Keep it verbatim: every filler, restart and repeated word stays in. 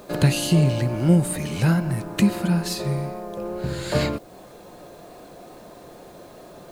Τα χείλη μου φυλάνε τη φράση